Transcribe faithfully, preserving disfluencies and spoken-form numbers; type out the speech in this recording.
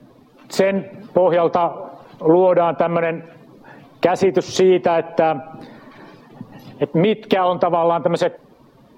Sen pohjalta luodaan tämmöinen käsitys siitä, että, että mitkä on tavallaan tämmöiset